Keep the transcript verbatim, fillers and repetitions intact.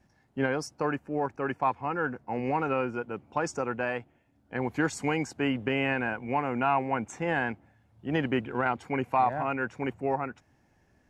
You know, it was thirty-four, thirty-five hundred on one of those at the place the other day. And with your swing speed being at one oh nine, one ten, you need to be around twenty-five hundred, yeah. twenty-four hundred.